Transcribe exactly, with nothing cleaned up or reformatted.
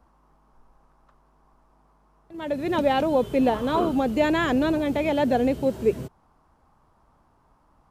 ಮಾಡಿದ್ವಿ, ನಾವು ಯಾರೂ ಒಪ್ಪಿಲ್ಲ. ನಾವು ಮಧ್ಯಾಹ್ನ ಹನ್ನೊಂದು ಗಂಟೆಗೆ ಎಲ್ಲ ಧರಣಿ ಕೂತ್ವಿ.